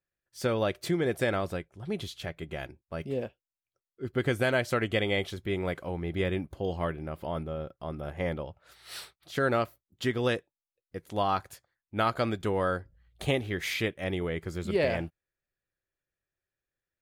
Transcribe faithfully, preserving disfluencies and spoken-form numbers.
So like two minutes in, I was like, let me just check again. Like, yeah. Because then I started getting anxious, being like, oh, maybe I didn't pull hard enough on the on the handle. Sure enough, jiggle it. It's locked. Knock on the door. Can't hear shit anyway because there's a yeah. band.